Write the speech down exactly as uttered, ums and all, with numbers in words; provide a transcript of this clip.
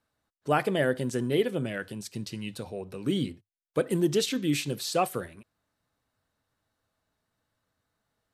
Black Americans and Native Americans continued to hold the lead, but in the distribution of suffering